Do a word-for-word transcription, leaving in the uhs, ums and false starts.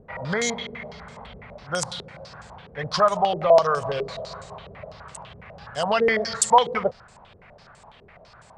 meet this incredible daughter of his. And when he spoke to the